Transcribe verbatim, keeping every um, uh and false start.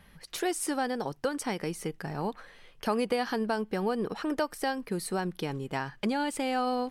스트레스와는 어떤 차이가 있을까요? 경희대 한방병원 황덕상 교수와 함께합니다. 안녕하세요.